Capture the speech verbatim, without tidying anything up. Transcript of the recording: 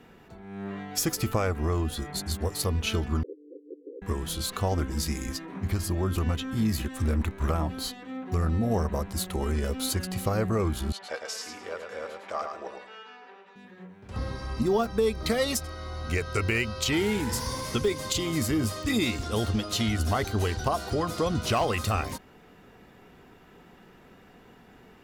sixty-five roses is what some children roses call their disease because the words are much easier for them to pronounce. Learn more about the story of sixty-five roses at C F F dot org. You want big taste? Get the Big Cheese. The Big Cheese is the ultimate cheese microwave popcorn from Jolly Time.